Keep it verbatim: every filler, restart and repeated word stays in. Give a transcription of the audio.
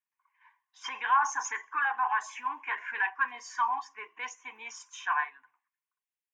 C'est grâce à cette collaboration qu'elle fait la connaissance des Destiny's Child.